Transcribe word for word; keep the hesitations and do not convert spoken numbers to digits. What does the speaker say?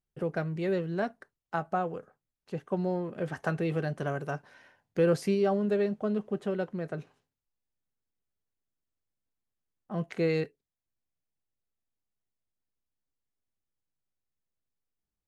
pero cambié de Black a Power, que es como, es bastante diferente, la verdad. Pero sí, aún de vez en cuando escucho black metal. Aunque